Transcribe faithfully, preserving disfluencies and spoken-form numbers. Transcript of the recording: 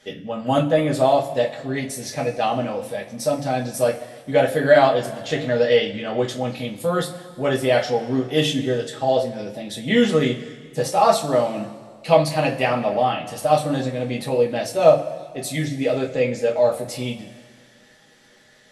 It, when one thing is off, that creates this kind of domino effect. And sometimes it's like, you got to figure out, is it the chicken or the egg? You know, which one came first? What is the actual root issue here that's causing the other thing? So usually testosterone comes kind of down the line. Testosterone isn't going to be totally messed up. It's usually the other things that are fatigued